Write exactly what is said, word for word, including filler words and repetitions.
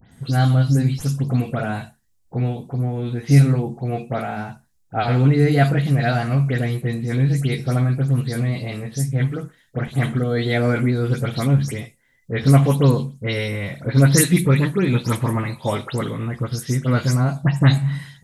pues nada más lo he visto como para, como, como decirlo, como para alguna idea ya pregenerada, ¿no? Que la intención es de que solamente funcione en ese ejemplo. Por ejemplo, he llegado a ver videos de personas que es una foto, eh, es una selfie, por ejemplo, y los transforman en Hulk o alguna cosa así relacionada.